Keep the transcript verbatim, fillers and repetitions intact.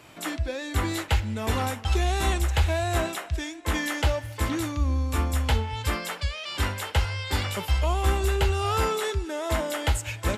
Baby, now I can't help thinking of you, of all the lonely nights that